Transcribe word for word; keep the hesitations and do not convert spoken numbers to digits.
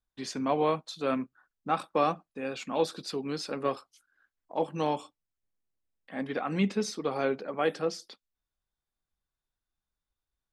diese Mauer zu deinem Nachbar, der schon ausgezogen ist, einfach auch noch ja, entweder anmietest oder halt erweiterst.